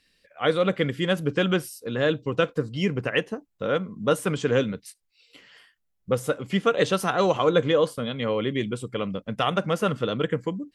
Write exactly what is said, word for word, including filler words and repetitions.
عايز اقول لك ان في ناس بتلبس اللي هي البروتكتيف جير بتاعتها، تمام، بس مش الهلمت. بس في فرق شاسع قوي، هقول لك ليه اصلا، يعني هو ليه بيلبسوا الكلام ده. انت عندك مثلا في الامريكان فوتبول